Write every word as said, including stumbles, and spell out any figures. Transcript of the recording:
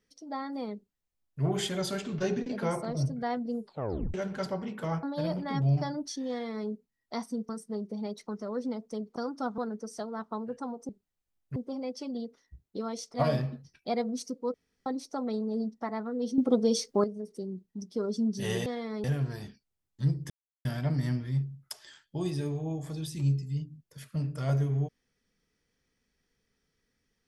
estudar, né? Oxe, era só estudar e Era brincar, só pô. estudar e brincar. Chegar em casa pra brincar. Era Também, muito na época bom. não tinha essa infância da internet quanto é hoje, né? Tem tanto avô no teu celular, como do tamanho da internet ali. Eu acho que Ah, era, é? era visto por outros olhos também, né? A gente parava mesmo pra ver as coisas, assim, do que hoje em dia. Era, velho. Então, era mesmo, vi. Pois eu vou fazer o seguinte, vi. Tá ficando tarde, eu vou